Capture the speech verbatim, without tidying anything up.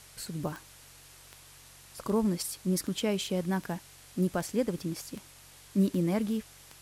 судьба. Скромность, не исключающая, однако, ни последовательности, ни энергии